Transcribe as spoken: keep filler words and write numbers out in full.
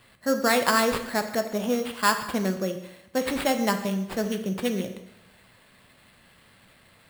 Her bright eyes crept up to his half timidly, but she said nothing, so he continued.